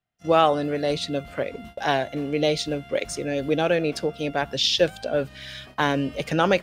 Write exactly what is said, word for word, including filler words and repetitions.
well in relation of uh, in relation of BRICS. You know, we're not only talking about the shift of um, economic